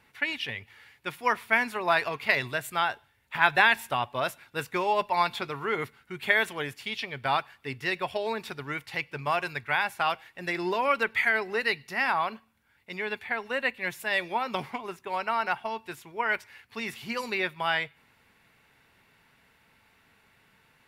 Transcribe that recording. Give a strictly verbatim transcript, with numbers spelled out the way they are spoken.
preaching. The four friends were like, okay, let's not have that stop us. Let's go up onto the roof. Who cares what he's teaching about? They dig a hole into the roof, take the mud and the grass out, and they lower the paralytic down. And you're the paralytic, and you're saying, what in the world is going on? I hope this works. Please heal me of my